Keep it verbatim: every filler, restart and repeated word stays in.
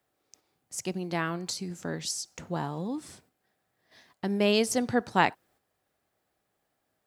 Skipping down to verse twelve. Amazed and perplexed,